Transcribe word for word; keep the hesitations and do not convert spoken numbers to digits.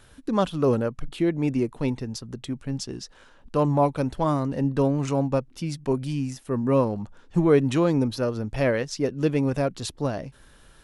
de Matalona procured me the acquaintance of the two princes, Don Marc-Antoine and Don Jean-Baptiste Borghese from Rome, who were enjoying themselves in Paris, yet living without display.